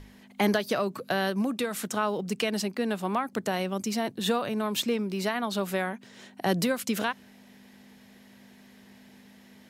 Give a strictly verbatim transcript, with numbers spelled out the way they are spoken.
En dat je ook uh, moet durven vertrouwen op de kennis en kunde van marktpartijen. Want die zijn zo enorm slim, die zijn al zover. Uh, durf die vraag.